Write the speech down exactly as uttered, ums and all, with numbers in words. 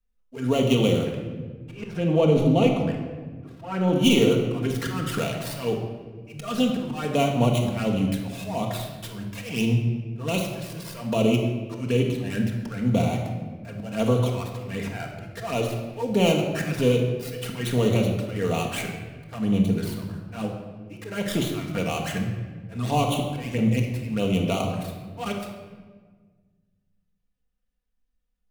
with regularity, even what is likely the final year of his contract. So he doesn't provide that much value to the Hawks to retain unless this is somebody who they plan to bring back at whatever cost he may have. Because Bogdan has a situation where he has a player option coming into the summer. Now, he could exercise that option, and the Hawks would pay him eighteen million dollars. But